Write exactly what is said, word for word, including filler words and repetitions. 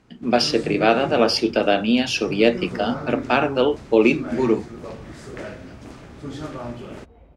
Va ser privada de la ciutadania soviètica per part del Politburó.